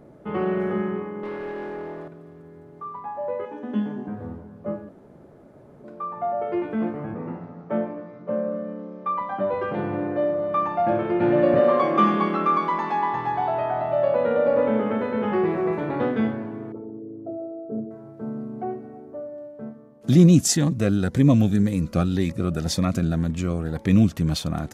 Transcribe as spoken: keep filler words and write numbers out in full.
L'inizio del primo movimento allegro della sonata in La maggiore, la penultima sonata